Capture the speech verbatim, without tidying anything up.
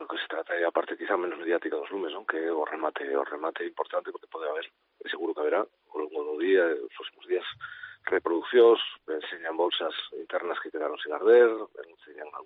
lo que se trata, e aparte quizá menos mediática dos lumes, non? Que o remate, o remate importante, porque pode haber, e seguro que haberá, ao longo do día, os próximos días, reproduccións, enseñan bolsas internas que quedaron sin arder, enseñan